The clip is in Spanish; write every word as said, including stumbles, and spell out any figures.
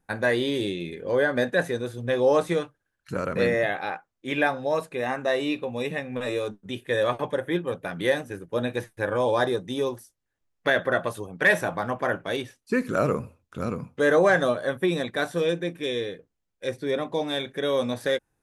anda ahí, obviamente, haciendo sus negocios. Eh, Claramente. a- Elon Musk que anda ahí, como dije, en medio disque de bajo perfil, pero también se supone que cerró varios deals para, para, para sus empresas, para no para el país. Sí, claro, claro. Pero bueno, en fin, el caso es de que estuvieron con él, creo, no sé